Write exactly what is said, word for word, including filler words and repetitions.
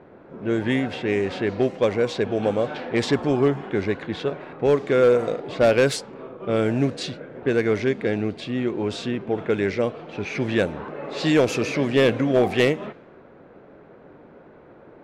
de vivre ces, ces beaux projets, ces beaux moments. Et c'est pour eux que j'écris ça, pour que ça reste un outil pédagogique, un outil aussi pour que les gens se souviennent. Si on se souvient d'où on vient,